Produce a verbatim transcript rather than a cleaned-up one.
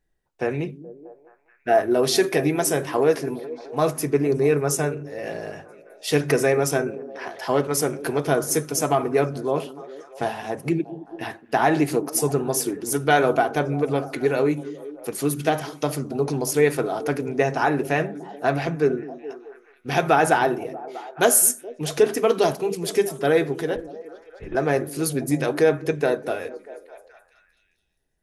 فاهمني؟ فلو الشركه دي مثلا اتحولت لمالتي بليونير مثلا، آه، شركه زي مثلا اتحولت مثلا قيمتها ستة سبعة مليار دولار، فهتجيب هتعلي في الاقتصاد المصري، بالذات بقى لو بعتها بمبلغ كبير قوي، فالفلوس بتاعتي هحطها في البنوك المصريه، فاعتقد ان دي هتعلي. فاهم؟ انا بحب ال... بحب عايز اعلي يعني. بس مشكلتي برضو هتكون في مشكله الضرايب وكده، لما الفلوس بتزيد او كده بتبدا